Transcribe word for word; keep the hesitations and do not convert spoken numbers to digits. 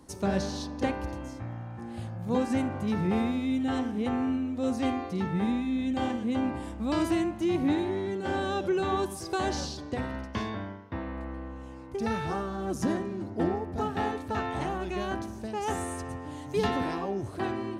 versteckt. Wo sind die Hühner hin? Wo sind die Hühner hin? Wo sind die Hühner bloß versteckt? Der Hasenoper hält verärgert fest. Wir brauchen